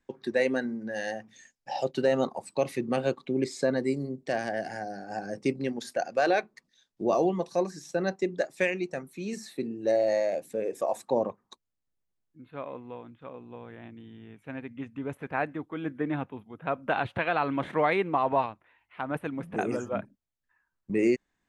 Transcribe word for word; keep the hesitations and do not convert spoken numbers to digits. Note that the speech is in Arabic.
حط دايما آه، حط دايما افكار في دماغك طول السنه دي، انت ه- ه- هتبني مستقبلك، واول ما تخلص السنه تبدا فعلي تنفيذ في ال- في في افكارك. ان شاء الله ان شاء الله، يعني سنة الجيش دي بس تعدي وكل الدنيا هتظبط، هبدأ اشتغل على المشروعين مع بعض. حماس المستقبل باذن بقى. باذن